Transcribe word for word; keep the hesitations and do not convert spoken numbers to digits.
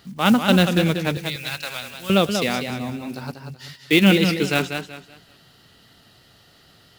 war noch an der Filmakademie und hat aber ein Urlaubsjahr genommen und da hat Ben und ich gesagt,